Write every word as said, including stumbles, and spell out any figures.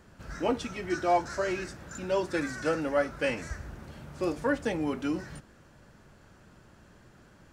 Once you give your dog praise, he knows that he's done the right thing. So the first thing we'll do